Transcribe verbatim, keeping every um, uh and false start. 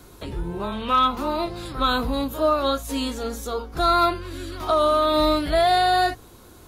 You are my home, my home for all seasons, so come, oh, let